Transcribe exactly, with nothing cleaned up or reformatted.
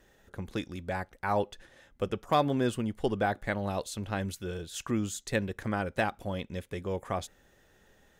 completely backed out. But the problem is when you pull the back panel out, sometimes the screws tend to come out at that point, and if they go across